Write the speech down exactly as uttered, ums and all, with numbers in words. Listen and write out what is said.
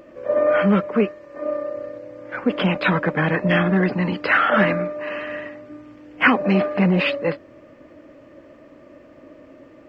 Look, we... We can't talk about it now. There isn't any time. Help me finish this.